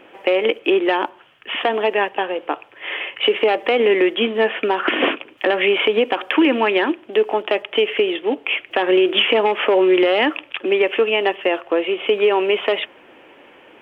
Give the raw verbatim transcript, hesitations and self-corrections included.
appel et là, ça ne réapparaît pas. J'ai fait appel le dix-neuf mars. Alors j'ai essayé par tous les moyens de contacter Facebook, par les différents formulaires, mais il n'y a plus rien à faire, quoi. J'ai essayé en message